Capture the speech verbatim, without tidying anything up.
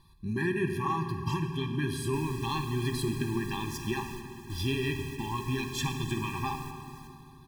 میں نے رات بھر کلب میں زوردار میوزک سنتے ہوئے ڈانس کیا. یہ ایک بہت ہی اچھا تجربہ رہا.